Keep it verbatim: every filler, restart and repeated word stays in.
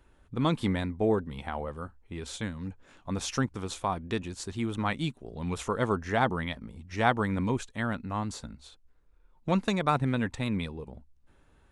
The monkey man bored me, however. He assumed, on the strength of his five digits, that he was my equal and was forever jabbering at me, jabbering the most errant nonsense. One thing about him entertained me a little.